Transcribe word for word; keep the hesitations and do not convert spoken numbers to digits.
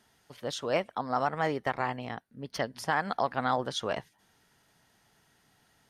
el Golf de Suez amb la mar Mediterrània mitjançant el Canal de Suez.